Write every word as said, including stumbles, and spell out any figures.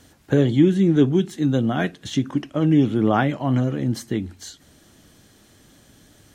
Per using the woods in the night, she could only rely on her instincts.